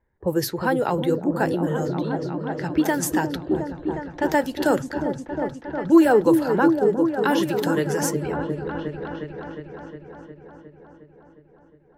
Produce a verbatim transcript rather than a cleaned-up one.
Po wysłuchaniu audiobooka i melodii kapitan statku, tata Wiktorka, bujał go w hamaku, aż Wiktorek zasypiał.